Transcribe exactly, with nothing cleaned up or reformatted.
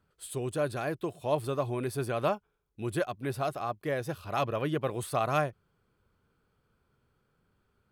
سوچا جائے تو خوف زدہ ہونے سے زیادہ مجھے اپنے ساتھ آپ کے ایسے خراب رویے پر غصہ آ رہا ہے۔